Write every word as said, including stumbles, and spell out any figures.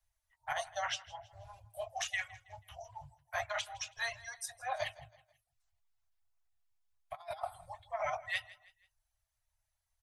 Aí gastou com combustível, com tudo, aí gastou uns três mil e oitocentos reais. Barato, muito barato, né?